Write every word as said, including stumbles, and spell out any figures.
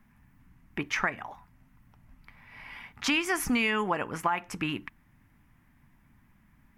betrayal. Jesus knew what it was like to be